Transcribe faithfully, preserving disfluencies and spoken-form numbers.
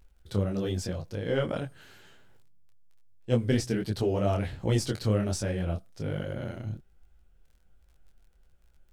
Instruktörerna då inser att det är över. Jag brister ut i tårar och instruktörerna säger att eh,